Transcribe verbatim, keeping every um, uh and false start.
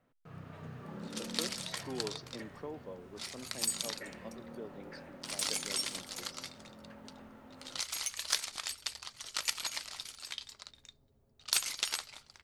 The first schools in Provo were sometimes held in public buildings and private residences.